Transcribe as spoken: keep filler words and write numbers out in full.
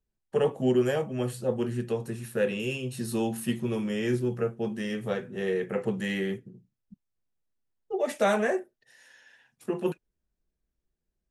procuro, né, alguns sabores de tortas diferentes ou fico no mesmo para poder, para poder gostar, né? Para poder.